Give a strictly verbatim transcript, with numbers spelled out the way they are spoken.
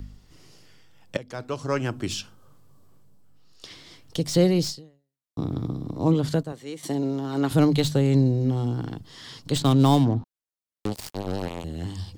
Εκατό χρόνια πίσω. Και ξέρεις, όλα αυτά τα δήθεν, αναφέρομαι και, στο, και στον νόμο